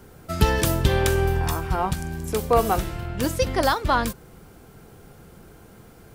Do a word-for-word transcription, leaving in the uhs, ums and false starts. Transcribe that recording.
ஆஹா super ma'am. ருசிக்கலாம் வாங்க.